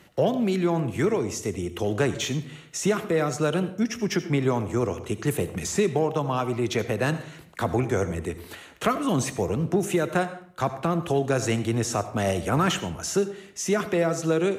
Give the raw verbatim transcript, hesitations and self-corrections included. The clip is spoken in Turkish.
on milyon euro istediği Tolga için siyah beyazların üç buçuk milyon euro teklif etmesi Bordo Mavili cepheden kabul görmedi. Trabzonspor'un bu fiyata kaptan Tolga Zengin'i satmaya yanaşmaması siyah beyazları